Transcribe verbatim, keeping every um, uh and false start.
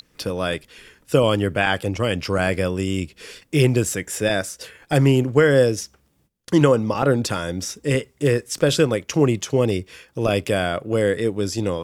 to like throw on your back and try and drag a league into success. I mean, whereas, you know, in modern times, it, it especially in like twenty twenty, like uh, where it was, you know,